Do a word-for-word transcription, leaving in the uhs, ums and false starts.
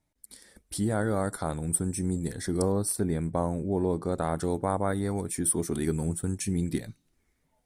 皮亚热尔卡农村居民点是俄罗斯联邦沃洛格达州巴巴耶沃区所属的一个农村居民点。